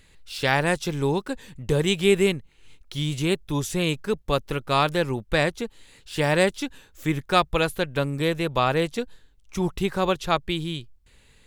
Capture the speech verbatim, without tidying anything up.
शैह्‌रै च लोक डरी गेदे न की जे तुसें इक पत्रकार दे रूपै च शैह्‌रै च फिरकापरस्त दंगें दे बारे च झूठी खबर छापी ही।